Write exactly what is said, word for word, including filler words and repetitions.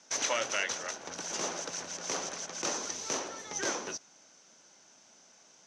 Five bags, right?